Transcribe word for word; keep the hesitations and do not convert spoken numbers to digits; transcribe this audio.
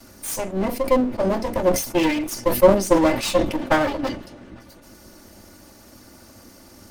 Significant political experience before his election to Parliament.